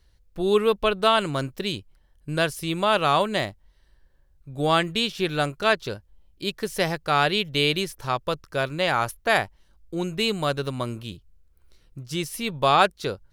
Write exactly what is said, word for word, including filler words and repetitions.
पूर्व प्रधान मंत्री नरसिम्हा राव नै गुआंढी श्रीलंका च इक सहकारी डेअरी स्थापत करने आस्तै उं'दी मदद मंगी, जिसी बाद इच